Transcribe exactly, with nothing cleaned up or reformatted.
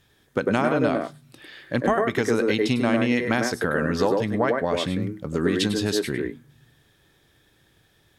but, but not, not enough, enough, in part because of the eighteen ninety-eight massacre and resulting whitewashing of the region's history.